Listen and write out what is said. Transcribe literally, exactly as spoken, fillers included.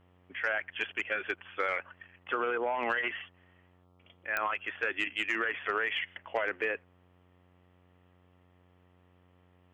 track just because it's uh, it's a really long race, and like you said, you, you do race the race quite a bit.